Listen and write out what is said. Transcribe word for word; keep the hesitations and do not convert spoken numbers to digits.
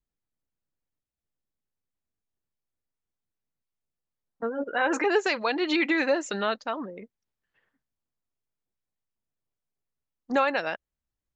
I was, I was gonna say, when did you do this and not tell me? No, I know that.